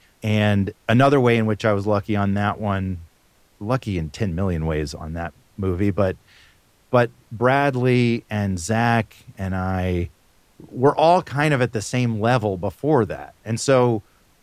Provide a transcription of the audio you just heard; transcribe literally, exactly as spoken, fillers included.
And another way in which I was lucky on that one, lucky in ten million ways on that movie, but but Bradley and Zach and I were all kind of at the same level before that. And so